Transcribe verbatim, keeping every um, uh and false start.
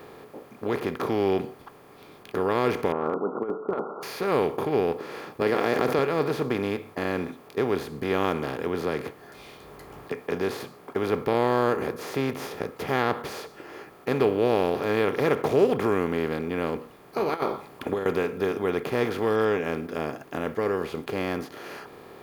wicked cool garage bar, which was just so cool. Like I, I thought, oh, this will be neat, and it was beyond that. It was like it, this. It was a bar, had seats, had taps in the wall, and it had, it had a cold room even. You know. Oh wow. Where the, the where the kegs were, and uh, and I brought over some cans.